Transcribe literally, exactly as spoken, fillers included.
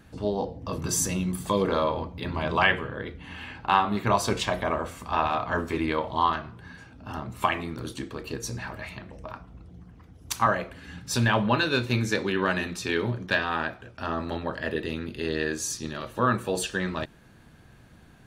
of the same photo in my library. Um, you could also check out our, uh, our video on um, finding those duplicates and how to handle that. All right, so now one of the things that we run into that um, when we're editing is, you know, if we're in full screen like